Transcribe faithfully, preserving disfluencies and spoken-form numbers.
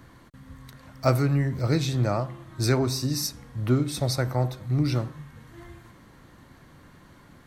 Avenue Régina, zéro six, deux cent cinquante Mougins